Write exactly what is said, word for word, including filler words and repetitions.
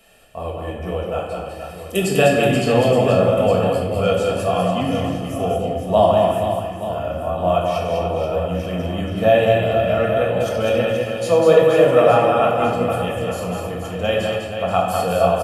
I hope you enjoyed that. Incidentally, these are all the verses I usually perform live. Uh, my live show uh, usually in the U K, America, Australia. So if we ever allow that into the future, some future days, perhaps uh,